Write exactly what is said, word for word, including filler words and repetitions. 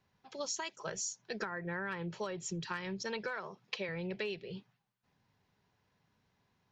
A couple of cyclists, a gardener I employed sometimes, and a girl carrying a baby.